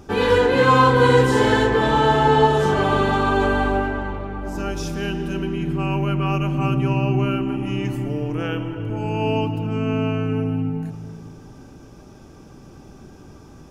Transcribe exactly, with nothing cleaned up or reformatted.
Ze świętym Michałem, archaniołem i chórem